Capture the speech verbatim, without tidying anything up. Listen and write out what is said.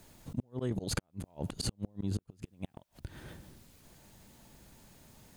more labels got involved, so more music was getting out.